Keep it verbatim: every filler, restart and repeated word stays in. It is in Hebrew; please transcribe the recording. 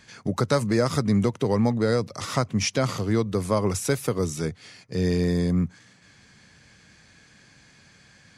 הוא כתב ביחד עם דוקטור אלמוג ביארד אחת משתי אחריות דבר לספר הזה.